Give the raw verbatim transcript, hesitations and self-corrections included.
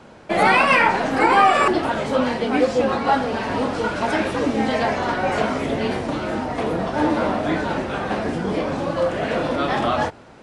가셨는데 이렇게 못 가는 게 가장 큰 문제잖아요.